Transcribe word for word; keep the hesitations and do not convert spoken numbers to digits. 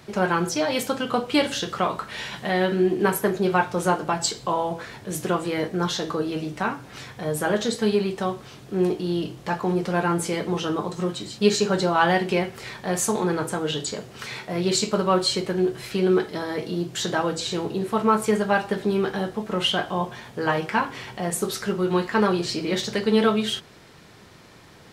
Tolerancja jest to tylko pierwszy krok. Następnie warto zadbać o zdrowie naszego jelita, zaleczyć to jelito i taką nietolerancję możemy odwrócić. Jeśli chodzi o alergie, są one na całe życie. Jeśli podobał Ci się ten film i przydały Ci się informacje zawarte w nim, poproszę o lajka. Subskrybuj mój kanał, jeśli jeszcze tego nie robisz.